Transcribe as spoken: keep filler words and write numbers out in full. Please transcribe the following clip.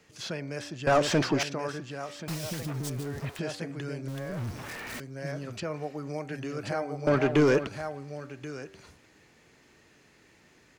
The same message out since we started. Out since I think we've been very consistent doing that. Doing that. You know, telling what we wanted to do and how we wanted to do it. How we wanted to do it.